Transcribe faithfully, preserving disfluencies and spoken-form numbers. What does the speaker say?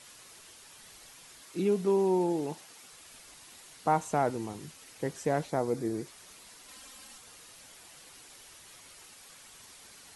E o do passado, mano? O que é que você achava dele?